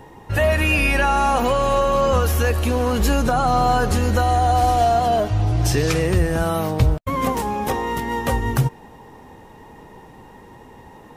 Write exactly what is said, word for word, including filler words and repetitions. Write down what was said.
तेरी राहों से क्यों जुदा जुदा चले आऊं।